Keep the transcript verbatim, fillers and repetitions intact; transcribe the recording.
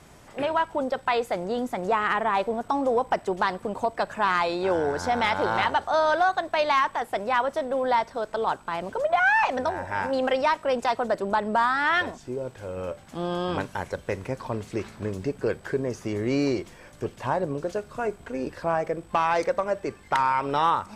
ไม่ว่าคุณจะไปสัญญิงสัญญาอะไรคุณก็ต้องรู้ว่าปัจจุบันคุณคบกับใครอยู่ใช่ไหมถึงแม้แบบเออเลิกกันไปแล้วแต่สัญญาว่าจะดูแลเธอตลอดไปมันก็ไม่ได้มันต้องมีมารยาทเกรงใจคนปัจจุบันบ้างเชื่อเธอมันอาจจะเป็นแค่คอน ฟลิกต์ หนึ่งที่เกิดขึ้นในซีรีส์สุดท้ายเดี๋ยวมันก็จะค่อยคลี่คลายกันไปก็ต้องให้ติดตามเนาะ